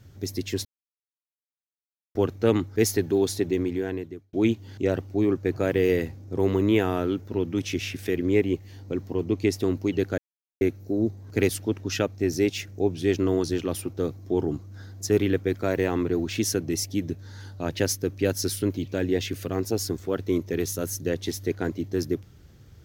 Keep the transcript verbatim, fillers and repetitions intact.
peste cinci sute. Portăm peste două sute de milioane de pui, iar puiul pe care România îl produce și fermierii îl produc este un pui de calitate cu crescut cu șaptezeci, optzeci, nouăzeci la sută porumb. Țările pe care am reușit să deschid această piață sunt Italia și Franța, sunt foarte interesați de aceste cantități de